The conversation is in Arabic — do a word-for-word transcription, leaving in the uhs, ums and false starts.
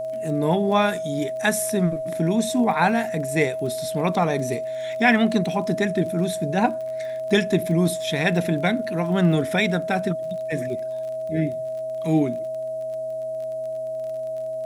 ان هو يقسم فلوسه على اجزاء واستثماراته على اجزاء. يعني ممكن تحط تلت الفلوس في الذهب، تلت الفلوس في شهاده في البنك، رغم انه الفايده بتاعت البنوك نزلت. مم. قول.